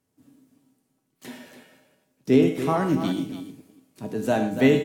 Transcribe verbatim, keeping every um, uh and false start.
Dale Carnegie hat in seinem Welt